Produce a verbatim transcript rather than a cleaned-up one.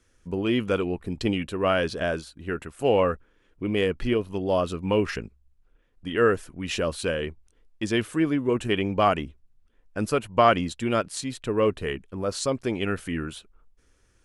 believe that it will continue to rise as heretofore, we may appeal to the laws of motion. The earth, we shall say, is a freely rotating body, and such bodies do not cease to rotate unless something interferes